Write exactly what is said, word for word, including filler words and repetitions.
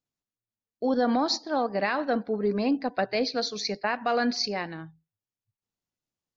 Ho demostra el grau d'empobriment que pateix la societat valenciana.